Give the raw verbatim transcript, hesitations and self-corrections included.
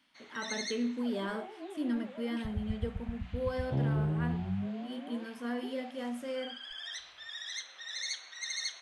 Aparte del cuidado, si no me cuidan al niño, ¿yo cómo puedo trabajar? Y, y no sabía qué hacer.